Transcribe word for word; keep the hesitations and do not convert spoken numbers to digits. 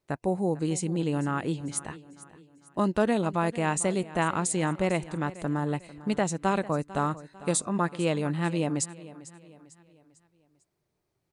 puhuu viisi miljoonaa ihmistä. On todella vaikeaa selittää asiaan perehtymättömälle, mitä se tarkoittaa, jos oma kieli on häviämis.